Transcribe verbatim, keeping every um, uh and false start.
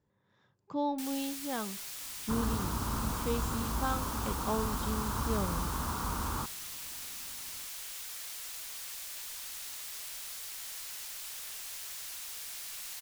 Koh Mui Hiang Julie, Tracie Pang and Ong Jin Teong.